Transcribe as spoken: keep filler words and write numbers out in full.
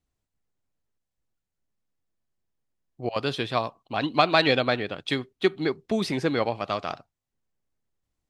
我的学校蛮蛮蛮远的，蛮远的，就就没有步行是没有办法到达的。